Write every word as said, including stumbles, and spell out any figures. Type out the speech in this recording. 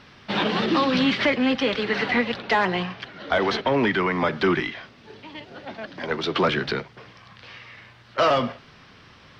Oh, he certainly did. He was a perfect darling. I was only doing my duty. And it was a pleasure, too. Um,